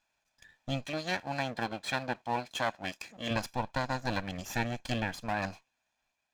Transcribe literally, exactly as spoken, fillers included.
Incluye una introducción de Paul Chadwick y las portadas de la miniserie Killer Smile.